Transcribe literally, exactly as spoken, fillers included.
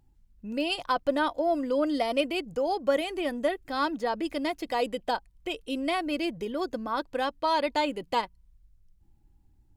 में अपना home loan लैने दे दो ब'रें दे अंदर कामयाबी कन्नै चुकाई दित्ता ते इ'न्नै मेरे दिलो दमाग परा भार हटाई दित्ता ऐ।